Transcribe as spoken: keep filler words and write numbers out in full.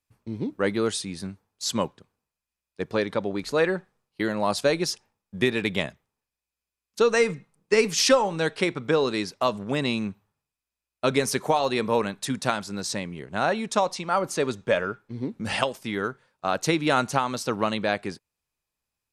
mm-hmm. regular season, smoked them. They played a couple weeks later here in Las Vegas, did it again. So they've they've shown their capabilities of winning against a quality opponent two times in the same year. Now, that Utah team, I would say, was better, mm-hmm. healthier. Uh, Tavion Thomas, the running back, is